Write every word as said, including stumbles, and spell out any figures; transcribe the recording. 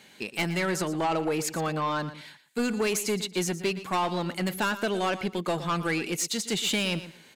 and there is a lot of waste going on. Food wastage is a big problem, and the fact that a lot of people go hungry, it's just a shame.